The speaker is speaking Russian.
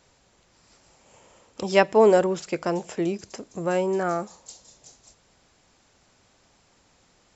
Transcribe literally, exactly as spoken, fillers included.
японо русский конфликт война